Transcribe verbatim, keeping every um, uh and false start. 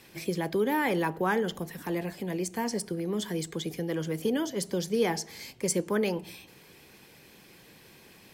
Legislatura en la cual los concejales regionalistas estuvimos a disposición de los vecinos. Estos días que se ponen